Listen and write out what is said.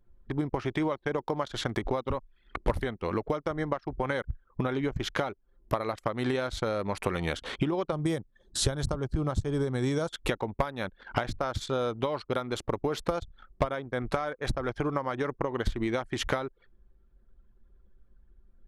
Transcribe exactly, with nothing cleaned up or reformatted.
tipo impositivo al cero coma sesenta y cuatro por ciento, lo cual también va a suponer un alivio fiscal para las familias eh, mostoleñas. Y luego también se han establecido una serie de medidas que acompañan a estas eh, dos grandes propuestas para intentar establecer una mayor progresividad fiscal